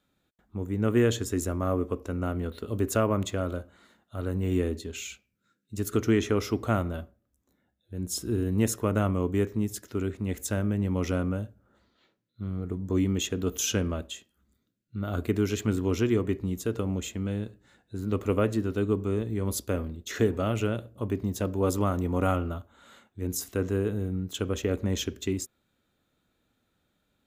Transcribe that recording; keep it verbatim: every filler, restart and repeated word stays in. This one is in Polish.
Mówi, no wiesz, jesteś za mały pod ten namiot, obiecałam ci, ale, ale nie jedziesz. I dziecko czuje się oszukane, więc nie składamy obietnic, których nie chcemy, nie możemy lub boimy się dotrzymać. No, a kiedy już żeśmy złożyli obietnicę, to musimy doprowadzić do tego, by ją spełnić. Chyba że obietnica była zła, niemoralna, więc wtedy trzeba się jak najszybciej